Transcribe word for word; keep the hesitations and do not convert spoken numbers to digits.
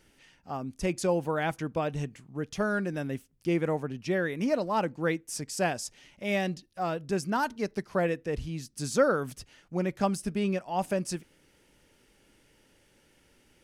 um, takes over after Bud had returned, and then they gave it over to Jerry. And he had a lot of great success and uh, does not get the credit that he's deserved when it comes to being an offensive